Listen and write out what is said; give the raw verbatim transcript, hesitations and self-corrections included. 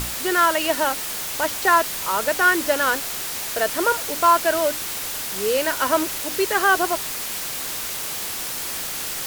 भोजनालयः पश्चात् आगतान् जनान् प्रथमम् उपाकरोत्, येन अहं कुपितः अभवम्।